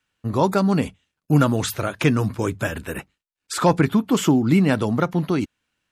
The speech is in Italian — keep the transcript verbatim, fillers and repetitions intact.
Goga Monet, una mostra che non puoi perdere. Scopri tutto su lineadombra punto it.